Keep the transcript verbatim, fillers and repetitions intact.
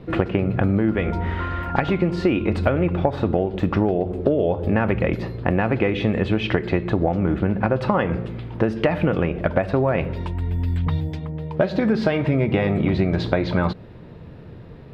clicking and moving. As you can see, it's only possible to draw or navigate, and navigation is restricted to one movement at a time. There's definitely a better way. Let's do the same thing again using the space mouse.